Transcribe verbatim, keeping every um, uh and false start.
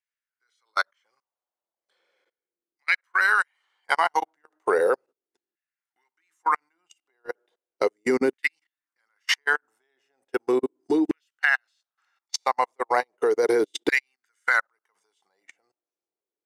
this election. My prayer, and I hope your prayer, will be for a new spirit of unity and a shared vision to move, move us past some of the rancor that has stained the fabric of this nation.